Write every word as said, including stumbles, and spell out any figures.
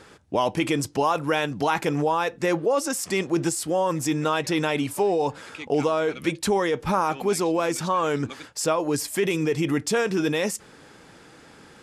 While Picken's blood ran black and white, there was a stint with the Swans in nineteen eighty-four, although Victoria Park was always home, so it was fitting that he'd return to the nest